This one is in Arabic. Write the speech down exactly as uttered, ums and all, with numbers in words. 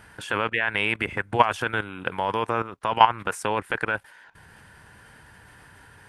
الشباب يعني ايه بيحبوه عشان الموضوع ده طبعا، بس هو الفكرة